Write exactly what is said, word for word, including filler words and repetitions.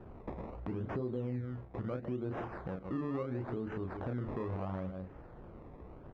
But until then, connect with us at any one of your socials, Tennis So High.